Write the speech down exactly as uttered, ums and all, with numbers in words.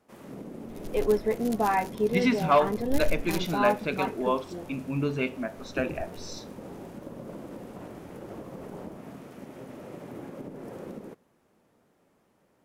It was written by Peter This is De how Angelis the application lifecycle works in Windows eight macro-style apps.